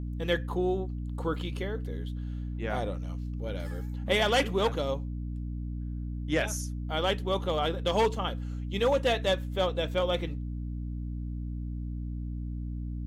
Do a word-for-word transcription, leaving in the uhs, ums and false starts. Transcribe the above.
And they're cool, quirky characters. Yeah. I don't know. Whatever. Hey, I liked Wilco. Yes. Yeah, I liked Wilco I, the whole time. You know what that, that felt that felt like in